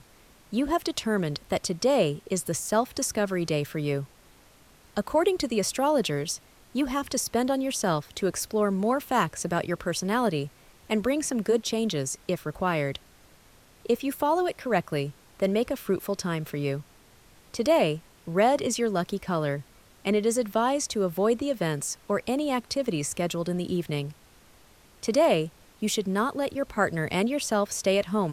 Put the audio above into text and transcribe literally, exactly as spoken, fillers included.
You have determined that today is the self-discovery day for you. According to the astrologers, you have to spend on yourself to explore more facts about your personality and bring some good changes if required. If you follow it correctly, then make a fruitful time for you. Today, red is your lucky color, and it is advised to avoid the events or any activities scheduled in the evening. Today, you should not let your partner and yourself stay at home